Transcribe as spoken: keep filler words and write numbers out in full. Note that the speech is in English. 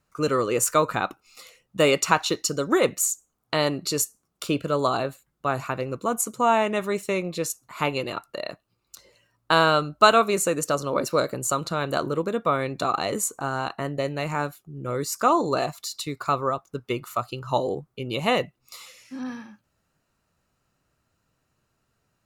literally a skull cap, they attach it to the ribs and just keep it alive by having the blood supply and everything just hanging out there. Um, but obviously this doesn't always work, and sometimes that little bit of bone dies uh, and then they have no skull left to cover up the big fucking hole in your head.